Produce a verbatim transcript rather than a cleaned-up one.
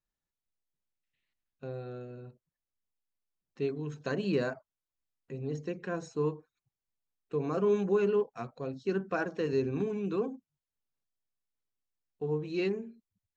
Ah, ¿te gustaría, en este caso, tomar un vuelo a cualquier parte del mundo o bien